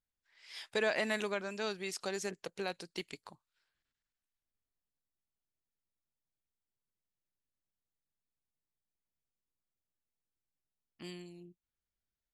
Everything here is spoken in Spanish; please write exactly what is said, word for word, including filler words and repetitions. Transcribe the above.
Pero en el lugar donde vos vivís, ¿cuál es el t- plato típico? Mm,